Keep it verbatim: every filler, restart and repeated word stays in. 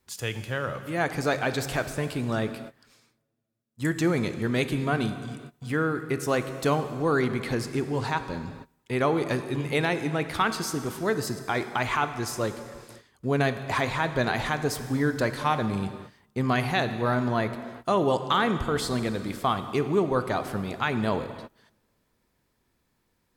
it's taken care of. Yeah, because I, I just kept thinking, like, you're doing it. You're making money. You're. It's like, don't worry because it will happen. It always. And, and I and like consciously before this, it's, I I have this like, when I I had been I had this weird dichotomy in my head where I'm like, oh well, I'm personally going to be fine. It will work out for me. I know it.